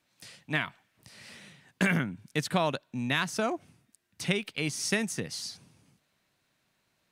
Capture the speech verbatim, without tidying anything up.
Now, it's called NASA Take a Census.